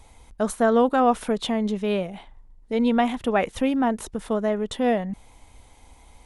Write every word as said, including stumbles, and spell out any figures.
else they'll all go off for a change of air. Then you may have to wait three months before they return.